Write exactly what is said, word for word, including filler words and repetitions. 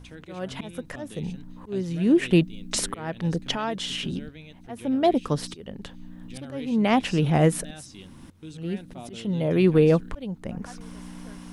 George has a cousin who is usually described in the charge sheet as a medical student, so that he naturally has a physicianary way of putting things.